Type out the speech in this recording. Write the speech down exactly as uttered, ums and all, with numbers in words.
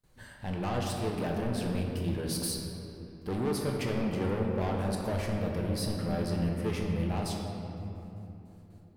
And large-scale gatherings remain key risks. The U S Fed Chairman Jerome Powell has cautioned that the recent rise in inflation may last